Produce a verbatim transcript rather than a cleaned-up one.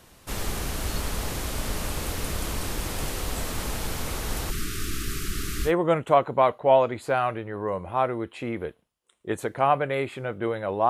Today we're going to talk about quality sound in your room, how to achieve it. It's a combination of doing a lot